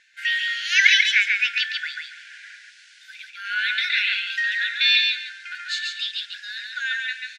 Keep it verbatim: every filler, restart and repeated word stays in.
ഒരുപാട്